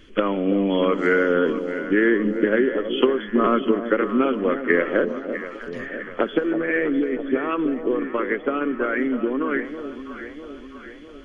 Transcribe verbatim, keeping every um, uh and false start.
हूँ और ये इंतहाई अफसोसनाक और कर्बनाक वाक़या है। असल में ये इस्लाम और पाकिस्तान का इन दोनों